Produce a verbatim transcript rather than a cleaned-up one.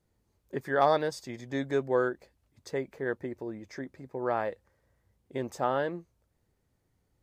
If you're honest, you do good work, you take care of people, you treat people right, in time,